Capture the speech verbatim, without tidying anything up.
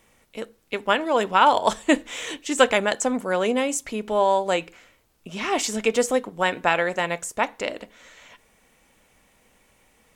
it, it went really well. She's like, I met some really nice people. Like, yeah, she's like, it just like went better than expected.